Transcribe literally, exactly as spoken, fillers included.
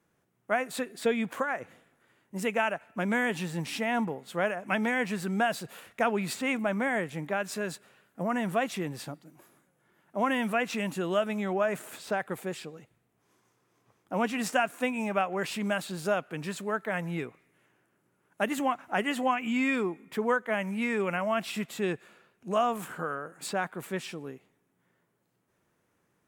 right? So, so you pray. You say, God, my marriage is in shambles, right? My marriage is a mess. God, will you save my marriage? And God says, I want to invite you into something. I want to invite you into loving your wife sacrificially. I want you to stop thinking about where she messes up and just work on you. I just want, I just want you to work on you, and I want you to love her sacrificially.